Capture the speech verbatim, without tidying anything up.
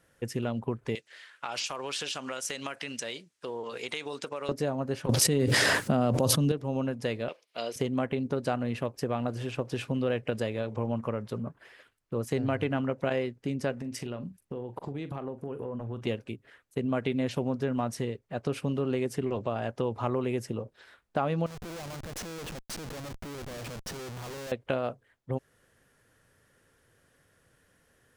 গেছিলাম ঘুরতে। আর সর্বশেষ আমরা সেন্ট মার্টিন যাই। তো এটাই বলতে পারো যে আমাদের সবচেয়ে আহ, পছন্দের ভ্রমণের জায়গা। আহ, সেন্ট মার্টিন তো জানোই সবচেয়ে বাংলাদেশের সবচেয়ে সুন্দর একটা জায়গা ভ্রমণ করার জন্য। তো সেন্ট হুম। মার্টিন আমরা প্রায় তিন চার দিন ছিলাম। তো খুবই ভালো প- অনুভূতি আর কি। সেন্ট মার্টিনে সমুদ্রের মাঝে এত সুন্দর লেগেছিল বা এত ভালো লেগেছিল। তা আমি মনে করি আমার কাছে সবচেয়ে জনপ্রিয় বা সবচেয়ে ভালো একটা ভ্রমণ